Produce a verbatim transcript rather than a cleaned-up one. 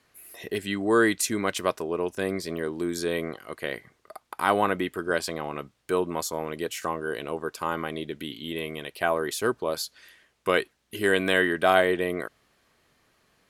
if you worry too much about the little things and you're losing, okay, I want to be progressing, I want to build muscle, I want to get stronger, and over time I need to be eating in a calorie surplus, but here and there you're dieting,